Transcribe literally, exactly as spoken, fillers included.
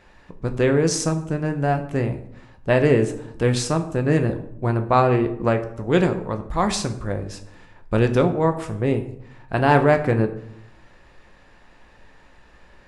But there is something in that thing. That is, there's something in it when a body like the widow or the parson prays. But it don't work for me. And I reckon it